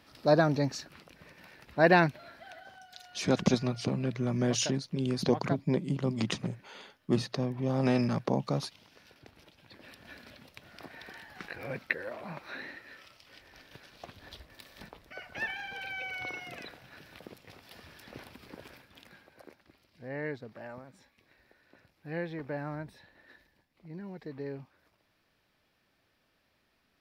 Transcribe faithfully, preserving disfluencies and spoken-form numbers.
Lie down, Jinx. Lie down. Świat przeznaczony dla mężczyzn jest okrutny i logiczny. Wystawiany na pokaz. Good girl. There's a balance. There's your balance. You know what to do.